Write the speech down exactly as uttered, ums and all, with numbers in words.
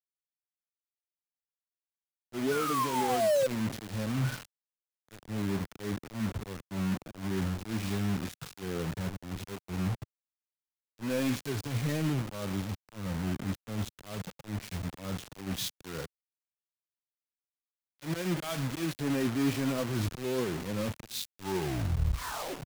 The word of the Lord came to him. He would great import him with vision, the sphere of heaven is open. And then he says, the hand of God is upon him. He sends God's unction, God's Holy Spirit. And then God gives him a vision of his glory, you know, his robe.